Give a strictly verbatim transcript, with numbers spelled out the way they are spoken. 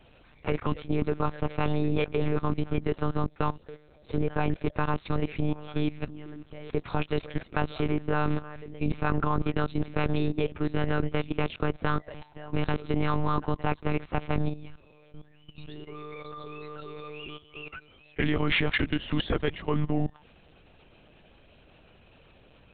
Elle continue de voir sa famille et lui rend visite de temps en temps. Ce n'est pas une séparation définitive. C'est proche de ce qui se passe chez les hommes. Une femme grandit dans une famille et épouse un homme d'un village voisin, mais reste néanmoins en contact avec sa famille. Et les recherches dessous, ça va du rumbo.